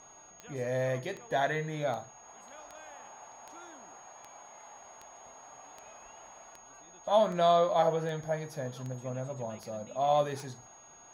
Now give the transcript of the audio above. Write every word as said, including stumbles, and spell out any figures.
Yeah, get that in here. Oh no, I wasn't even paying attention. They've gone down the blind side. Oh, this is